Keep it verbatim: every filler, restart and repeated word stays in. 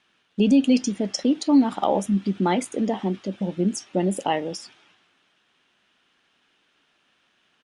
Lediglich die Vertretung nach außen blieb meist in der Hand der Provinz Buenos Aires.